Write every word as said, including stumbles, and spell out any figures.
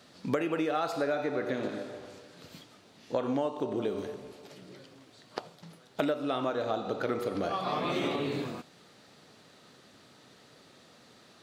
बड़ी बड़ी आस लगा के बैठे हुए और मौत को भूले हुए। अल्लाह ताला हमारे हाल पर करम फरमाए।